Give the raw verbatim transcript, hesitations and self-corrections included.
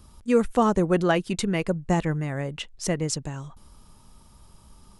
"Your father would like you to make a better marriage," said Isabel.